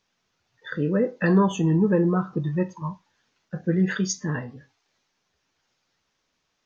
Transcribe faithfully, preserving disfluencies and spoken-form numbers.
Freeway annonce une nouvelle marque de vêtements appelée Freestyle.